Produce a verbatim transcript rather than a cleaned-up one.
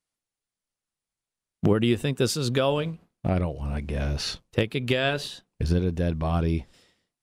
Where do you think this is going? I don't want to guess. Take a guess. Is it a dead body?